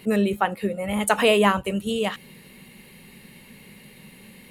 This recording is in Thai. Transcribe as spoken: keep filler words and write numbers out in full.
เงินรีฟันคืนแน่ๆจะพยายามเต็มที่อะ